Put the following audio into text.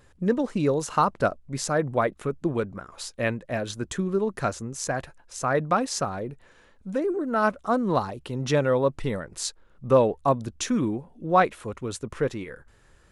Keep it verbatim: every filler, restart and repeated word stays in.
Nimbleheels hopped up beside Whitefoot the Wood Mouse, and as the two little cousins sat side by side, they were not unlike in general appearance, though of the two Whitefoot was the prettier.